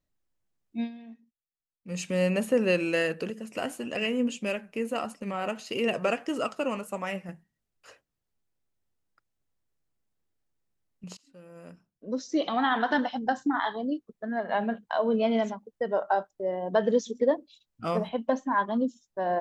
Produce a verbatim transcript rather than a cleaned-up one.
مم. مش من الناس اللي, اللي تقولك اصل اصل الاغاني مش مركزه، اصل ما اعرفش ايه، لا بركز اكتر وانا سامعاها. مش بصي، او انا عامه بحب اسمع اغاني. كنت انا الأعمال- الاول يعني لما كنت ببقى في- بدرس وكده، كنت اه. بحب اسمع اغاني